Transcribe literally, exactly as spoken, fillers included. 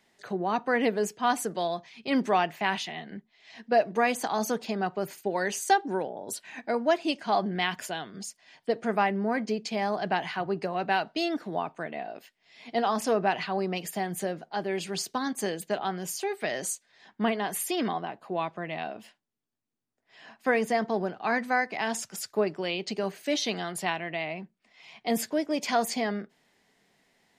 cooperative as possible in broad fashion. But Bryce also came up with four sub-rules, or what he called maxims, that provide more detail about how we go about being cooperative, and also about how we make sense of others' responses that on the surface might not seem all that cooperative. For example, when Aardvark asks Squiggly to go fishing on Saturday, and Squiggly tells him,